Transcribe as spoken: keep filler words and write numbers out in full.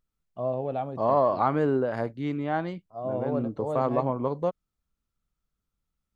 اه هو اللي عامل اه، التركيب. عامل هجين يعني اه ما هو اللي بين هو التفاح اللي الاحمر هاجي. والاخضر.